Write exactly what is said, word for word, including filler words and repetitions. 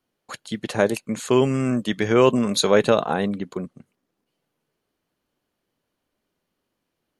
die beteiligten Firmen, die Behörden und so weiter eingebunden.